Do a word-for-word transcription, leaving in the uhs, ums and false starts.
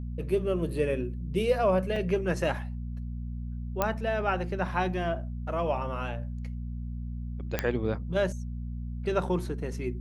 الجبنة الموتزاريلا دقيقة وهتلاقي الجبنة ساحت، وهتلاقي بعد كده حاجة روعة معاك. طب ده حلو ده. بس كده خلصت يا سيدي.